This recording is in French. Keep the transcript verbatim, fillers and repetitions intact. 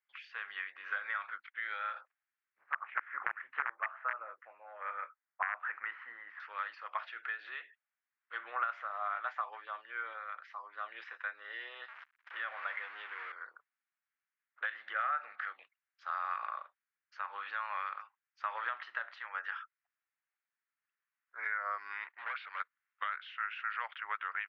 tu sais, mais il y a eu des années un peu plus, euh, un peu plus compliquées au Barça là, pendant, euh, enfin, après que Messi il soit, il soit parti au P S G. Mais bon, là, ça, là, ça revient mieux, euh, ça revient mieux cette année. Hier, on a gagné le, la Liga, donc euh, bon, ça, ça revient, euh, ça revient petit à petit, on va dire. Et euh, moi, ça m'a, bah, ce, ce genre, tu vois, de,